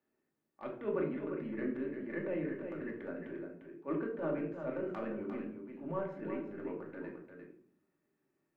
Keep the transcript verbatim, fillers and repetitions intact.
October இருபத்தி இரண்டு இரண்டாயிரத்தி பதினெட்டு அன்று கொல்கத்தாவின் சதர்ன் அவென்யூவில் குமார் சிலை நிறுவப்பட்டது.